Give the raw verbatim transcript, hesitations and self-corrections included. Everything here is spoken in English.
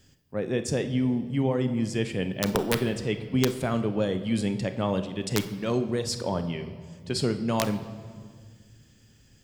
right? It's that you you are a musician, and but we're going to take, we have found a way using technology to take no risk on you, to sort of not... Imp-